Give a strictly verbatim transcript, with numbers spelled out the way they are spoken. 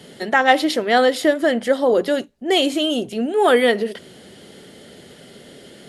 大概是什么样的身份之后，我就内心已经默认就是